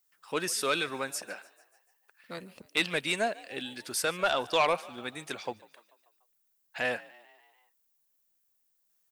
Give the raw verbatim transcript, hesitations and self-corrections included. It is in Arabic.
خد السؤال الرومانسي ده. قولي. ايه المدينة اللي تسمى او تعرف بمدينة الحب؟ ها